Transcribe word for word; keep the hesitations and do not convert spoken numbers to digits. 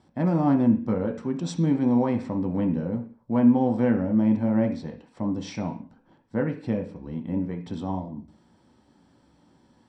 Emmeline and Bert were just moving away from the window when Morlvera made her exit from the shop, very carefully in Victor's arm.